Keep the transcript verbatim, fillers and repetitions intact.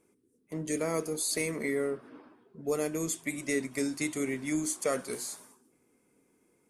In July of the same year, Bonaduce pleaded guilty to reduced charges.